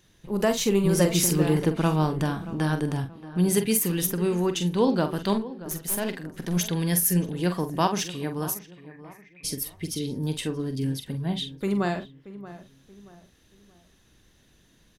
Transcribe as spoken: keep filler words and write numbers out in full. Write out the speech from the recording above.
Удача или неудача? Не записывали, да. Это провал, да, да, да, да. Мы не записывали с тобой его очень долго, а потом записали, потому что у меня сын уехал к бабушке, я была месяц в Питере, нечего было делать, понимаешь? Понимаю, понимаю.